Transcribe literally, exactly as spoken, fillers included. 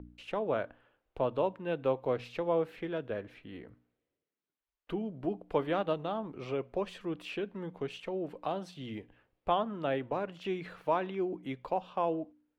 Kościoły podobne do kościoła w Filadelfii. Tu Bóg powiada nam, że pośród siedmiu kościołów Azji Pan najbardziej chwalił i kochał